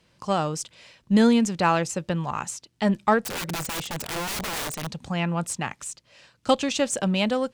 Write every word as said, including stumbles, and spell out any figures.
closed, millions of dollars have been lost, and arts organizations are mobilizing to plan what's next. Culture Shift's Amanda